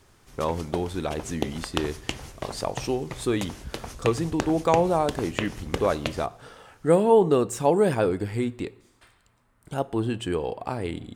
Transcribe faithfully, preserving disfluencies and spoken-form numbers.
然后很多是来自于一些呃小说，所以可信度多高，大家可以去评断一下。然后呢，曹睿还有一个黑点，他不是只有爱